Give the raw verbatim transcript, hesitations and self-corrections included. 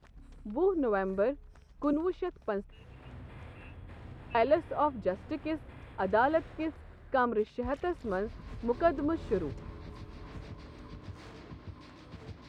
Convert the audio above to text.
وُہ نومبر کُنوُہ شیتھ پانٛژتٲجی پیلس آف جسٹس کِس عدالت کِس کمرٕ شےٚ ہتھس منٛز مُقدمہٕ شروٗع۔